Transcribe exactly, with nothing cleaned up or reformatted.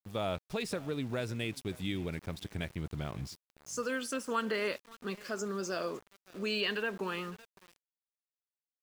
a place that really resonates with you when it comes to connecting with the mountains? So there's this one day my cousin was out. We ended up going